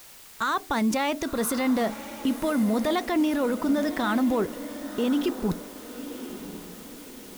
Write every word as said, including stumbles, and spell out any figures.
ആ പഞ്ചായത്ത് പ്രസിഡന്റ് ഇപ്പോൾ മുതലക്കണ്ണീർ ഒഴുക്കുന്നത് കാണുമ്പോൾ എനിക്ക്